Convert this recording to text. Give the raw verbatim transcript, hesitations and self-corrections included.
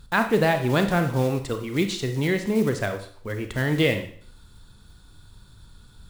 After that, he went on home till he reached his nearest neighbor's house, where he turned in.